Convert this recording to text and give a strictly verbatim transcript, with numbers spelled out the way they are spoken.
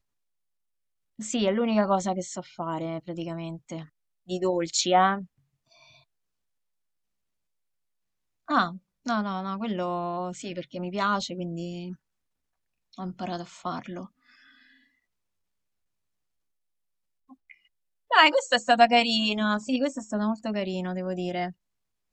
Sì, è l'unica cosa che so fare praticamente. Di dolci, eh? Ah, no, no, no, quello sì, perché mi piace, quindi ho imparato a farlo. Dai, questo è stato carino. Sì, questo è stato molto carino, devo dire.